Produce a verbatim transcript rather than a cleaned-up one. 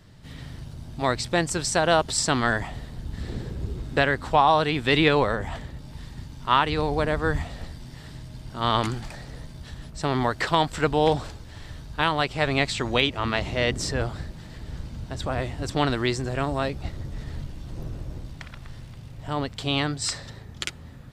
more expensive setups, some are better quality video or audio or whatever. Um, some are more comfortable. I don't like having extra weight on my head, so that's why, that's one of the reasons I don't like helmet cams.